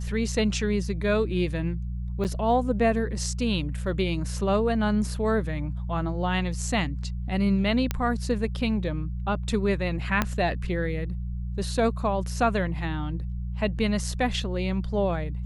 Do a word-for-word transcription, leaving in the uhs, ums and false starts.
three centuries ago even, was all the better esteemed for being slow and unswerving on a line of scent, and in many parts of the kingdom, up to within half that period, the so-called southern hound had been especially employed.